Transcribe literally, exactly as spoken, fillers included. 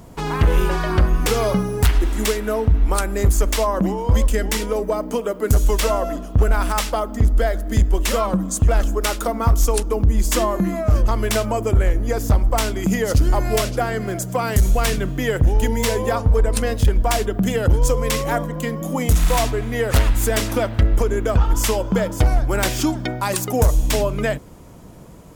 Look, if you ain't know, my name's Safari. We can be low, I pull up in a Ferrari. When I hop out, these bags be Bulgari. Splash when I come out, so don't be sorry. I'm in the motherland, yes, I'm finally here. I bought diamonds, fine wine and beer. Give me a yacht with a mansion by the pier. So many African queens far and near. Sam Clef, put it up, it's all bets. When I shoot, I score all net.